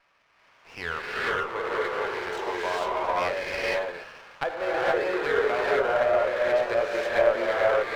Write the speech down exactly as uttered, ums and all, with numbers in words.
here. I've made it clear that I have